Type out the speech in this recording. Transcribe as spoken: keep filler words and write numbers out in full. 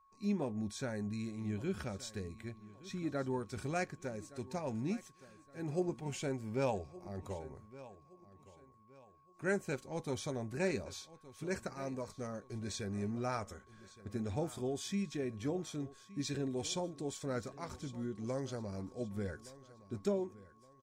iemand moet zijn die je in je rug gaat steken, zie je daardoor tegelijkertijd totaal niet en honderd procent wel aankomen. Grand Theft Auto San Andreas verlegt de aandacht naar een decennium later, met in de hoofdrol C J Johnson die zich in Los Santos vanuit de achterbuurt langzaamaan opwerkt. De toon